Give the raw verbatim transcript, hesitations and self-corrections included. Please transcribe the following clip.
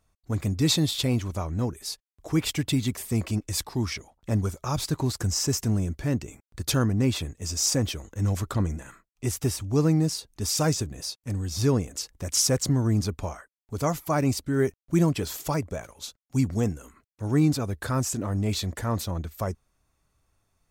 When conditions change without notice, quick strategic thinking is crucial. And with obstacles consistently impending, determination is essential in overcoming them. It's this willingness, decisiveness, and resilience that sets Marines apart. With our fighting spirit, we don't just fight battles, we win them. Marines are the constant our nation counts on to fight